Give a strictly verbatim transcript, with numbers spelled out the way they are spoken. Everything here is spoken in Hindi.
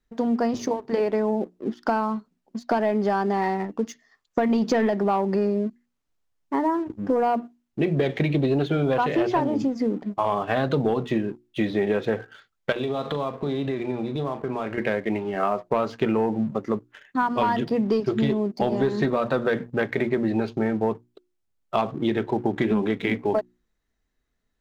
तुम कहीं शॉप ले रहे हो, उसका उसका रेंट जाना है, कुछ फर्नीचर लगवाओगे, है ना? थोड़ा नहीं, बेकरी के बिजनेस में वैसे काफी ऐसा सारी नहीं। चीजें होती हैं। हाँ, है तो बहुत चीज चीजें, जैसे पहली बात तो आपको यही देखनी होगी कि वहाँ पे मार्केट है कि नहीं है, आसपास के लोग मतलब। हाँ, अब जो मार्केट देखनी क्योंकि होती है। ऑब्वियस सी बात है, बे, बेकरी के बिजनेस में बहुत, आप ये देखो कुकीज होंगे, केक हो,